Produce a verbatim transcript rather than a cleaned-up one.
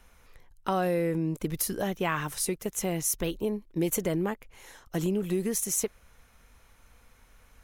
Og øh, det betyder, at jeg har forsøgt at tage Spanien med til Danmark, og lige nu lykkedes det simpelthen